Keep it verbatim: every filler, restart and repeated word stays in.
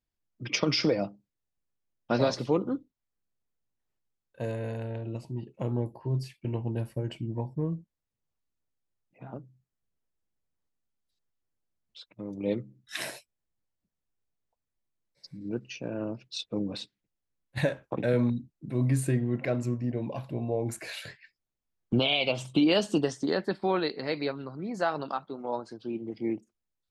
Wird schon schwer. Hast du was Krass. gefunden? Äh, lass mich einmal kurz, ich bin noch in der falschen Woche. Ja, ist kein Problem. Wirtschafts, irgendwas. Ähm, Logistik wird ganz solide um acht Uhr morgens geschrieben. Nee, das ist die erste, das ist die erste Folie. Hey, wir haben noch nie Sachen um acht Uhr morgens geschrieben gefühlt.